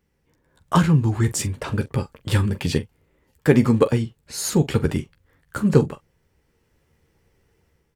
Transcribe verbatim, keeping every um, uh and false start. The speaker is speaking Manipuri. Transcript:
ꯑꯔꯨꯝꯕ ꯋꯦꯠꯁꯤꯡ ꯊꯥꯡꯒꯠꯄ ꯌꯥꯝꯅ ꯀꯤꯖꯩ꯫ ꯀꯔꯤꯒꯨꯝꯕ ꯑꯩ ꯁꯣꯛꯂꯕꯗꯤ ꯀꯝꯗꯧꯕ?